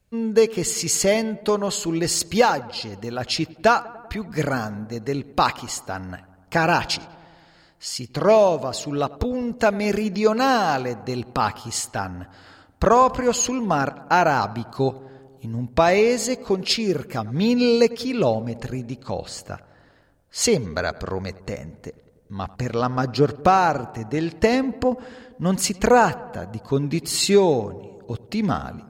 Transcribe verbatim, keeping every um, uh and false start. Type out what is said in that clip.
onde che si sentono sulle spiagge della città più grande del Pakistan, Karachi. Si trova sulla punta meridionale del Pakistan, proprio sul Mar Arabico, in un paese con circa mille chilometri di costa. Sembra promettente, ma per la maggior parte del tempo non si tratta di condizioni ottimali